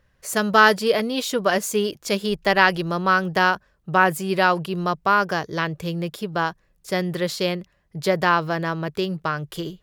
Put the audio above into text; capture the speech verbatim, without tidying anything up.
ꯁꯝꯚꯥꯖꯤ ꯑꯅꯤꯁꯨꯕ ꯑꯁꯤ ꯆꯍꯤ ꯇꯔꯥꯒꯤ ꯃꯃꯥꯡꯗ ꯕꯥꯖꯤ ꯔꯥꯎꯒꯤ ꯃꯄꯥꯒ ꯂꯥꯟꯊꯦꯡꯅꯈꯤꯕ ꯆꯟꯗ꯭ꯔꯁꯦꯟ ꯖꯥꯙꯕꯅ ꯃꯇꯦꯡ ꯄꯥꯡꯈꯤ꯫